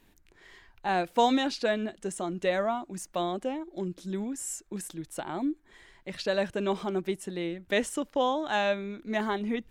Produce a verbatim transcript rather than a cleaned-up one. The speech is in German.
Äh, vor mir stehen der Sandera aus Baden und Luz aus Luzern. Ich stelle euch dann noch ein bisschen besser vor. Ähm, wir haben heute